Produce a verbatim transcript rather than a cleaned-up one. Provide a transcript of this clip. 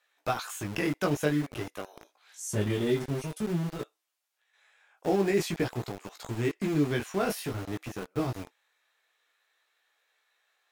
Parce Gaëtan, salut Gaëtan. Salut Alex, bonjour tout le monde. On est super content de vous retrouver une nouvelle fois sur un épisode Boarding.